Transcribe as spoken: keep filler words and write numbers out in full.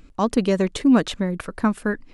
Altogether too much married for comfort,